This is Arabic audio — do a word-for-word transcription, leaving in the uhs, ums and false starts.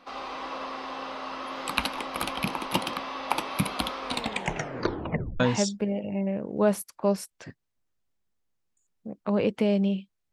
كويس. بحب ويست كوست. او ايه تاني؟